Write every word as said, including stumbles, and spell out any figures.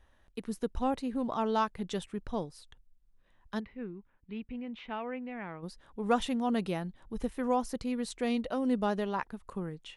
It was the party whom Arlak had just repulsed, and who, leaping and showering their arrows, were rushing on again with a ferocity restrained only by their lack of courage.